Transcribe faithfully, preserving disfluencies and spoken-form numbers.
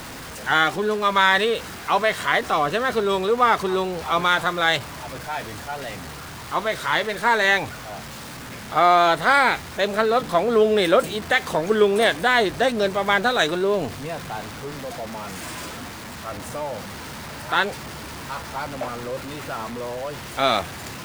อ่าคุณลุงเอามานี่เอาไปขายต่อใช่ไหมคุณลุงหรือว่าคุณลุงเอามาทำอะไรเอาไปขายเป็นค่าแรงเอาไปขายเป็นค่าแรงเอ่อถ้าเต็มคันรถของลุงนี่รถอีแท็กของคุณลุงเนี่ยได้ได้เงินประมาณเท่าไหร่คุณลุงเนี่ยตันครึ่งประมาณตันโซ่ตันค่าน้ำมันรถนี่สามร้อยเออ